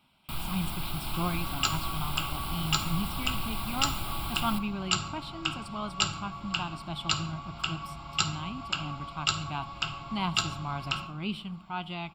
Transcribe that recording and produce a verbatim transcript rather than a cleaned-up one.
science fiction stories on astronomical themes. And he's here to take your astronomy-related questions, as well as we're talking about a special lunar eclipse tonight, and we're talking about NASA's Mars Exploration Project.